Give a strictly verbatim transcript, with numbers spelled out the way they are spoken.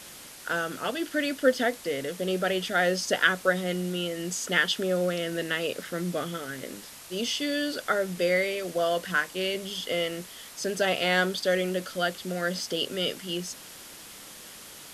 um, I'll be pretty protected if anybody tries to apprehend me and snatch me away in the night from behind. These shoes are very well packaged, and since I am starting to collect more statement pieces,